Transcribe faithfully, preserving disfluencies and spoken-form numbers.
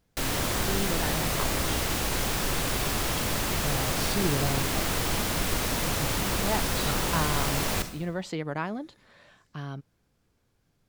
Yes, um, University of Rhode Island. Um,